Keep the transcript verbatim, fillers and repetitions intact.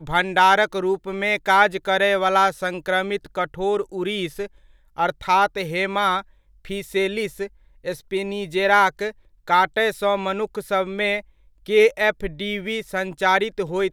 भण्डारक रूपमे काज करयवला सङ्क्रमित कठोर ऊरीस अर्थात हेमाफिसेलिस स्पिनिजेराक काटयसँ मनुक्खसभमे के एफ डी वी सञ्चारित होइत छै।